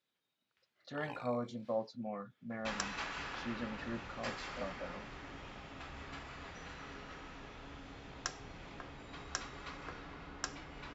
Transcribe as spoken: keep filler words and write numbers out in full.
During college in Baltimore, Maryland, she was in the group called Spellbound.